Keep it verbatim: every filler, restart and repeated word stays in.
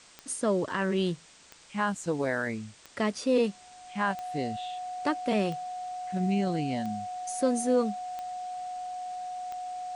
Cassowary, cassowary, cá chê, catfish, tắc kè, chameleon, sơn dương.